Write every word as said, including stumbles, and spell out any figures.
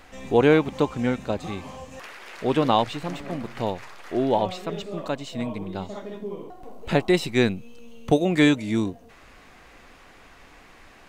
월요일부터 금요일까지 오전 아홉 시 삼십 분부터 오후 아홉 시 삼십 분까지 진행됩니다. 발대식은 보건교육 이후